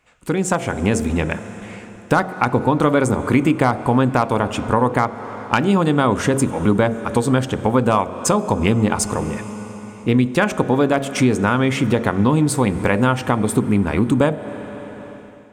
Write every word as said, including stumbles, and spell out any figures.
ktorým sa však dnes vyhneme. Tak ako kontroverzného kritika, komentátora či proroka, ani ho nemajú všetci v obľúbe, a to som ešte povedal celkom jemne a skromne. Je mi ťažko povedať, či je známejší vďaka mnohým svojim prednáškam dostupným na YouTube,